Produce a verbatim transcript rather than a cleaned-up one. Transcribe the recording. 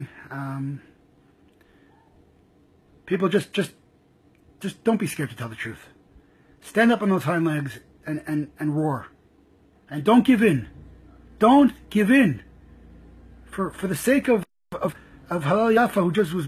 Um, people just, just, just don't be scared to tell the truth. Stand up on those hind legs and, and, and roar. And don't give in. Don't give in. For, for the sake of, of, of Hillel Yaffa, who just was